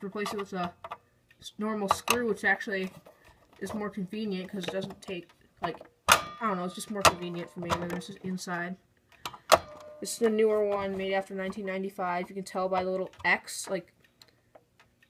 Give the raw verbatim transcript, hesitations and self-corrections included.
replace it with a normal screw, which actually is more convenient because it doesn't take, like, I don't know, it's just more convenient for me. And then there's this inside. This is the newer one, made after nineteen ninety-five. You can tell by the little X, like,